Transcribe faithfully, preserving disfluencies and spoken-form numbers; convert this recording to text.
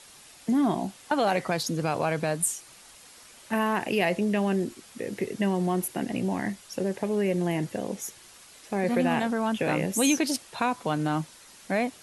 No. I have a lot of questions about waterbeds. Uh, yeah, I think no one, no one wants them anymore. So they're probably in landfills. Sorry Does for that. Never want Joyous. Them? Well, you could just pop one though, right?